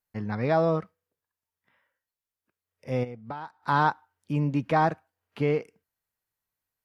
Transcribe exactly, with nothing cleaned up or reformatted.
el navegador, eh, va a indicar que